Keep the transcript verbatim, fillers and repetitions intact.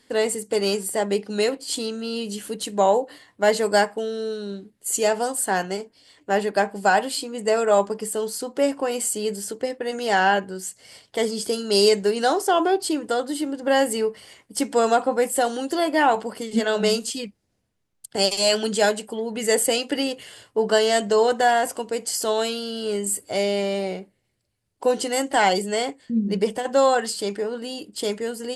essa experiência de saber que o meu time de futebol vai jogar com, se avançar, né? Vai jogar com vários times da Europa que são super conhecidos, super premiados, que a gente tem medo. E não só o meu time, todos os times do Brasil. Tipo, é uma competição muito legal, porque Uhum. geralmente é, o Mundial de Clubes é sempre o ganhador das competições. É, continentais, né? Sim. Libertadores, Champions League, Champions